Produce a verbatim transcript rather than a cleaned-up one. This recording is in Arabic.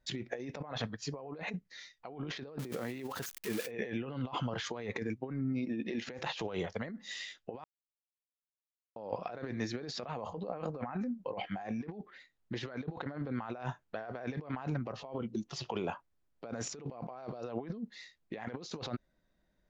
بيبقى ايه طبعا عشان بتسيب اول واحد. اول وش دوت بيبقى ايه واخد ال- اللون الاحمر شويه كده، البني الفاتح شويه، تمام. وبعد اه انا بالنسبه لي الصراحه باخده باخده يا معلم، واروح مقلبه. مش بقلبه كمان بالمعلقه، بقى بقلبه يا معلم، برفعه بال- بالطاسه كلها، بنزله بقى, بقى بزوده. يعني بص،